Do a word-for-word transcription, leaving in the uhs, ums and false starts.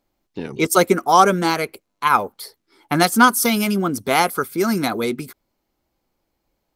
Yeah. It's like an automatic out. And that's not saying anyone's bad for feeling that way, because